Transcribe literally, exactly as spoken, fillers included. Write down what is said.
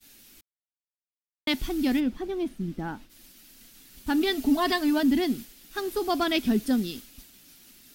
판결을 환영했습니다. 반면 공화당 의원들은 항소법원의 결정이